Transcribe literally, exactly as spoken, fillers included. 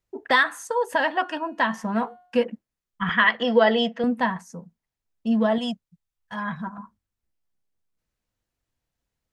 Un tazo, ¿sabes lo que es un tazo, no? Que, ajá, igualito un tazo, igualito. Ajá.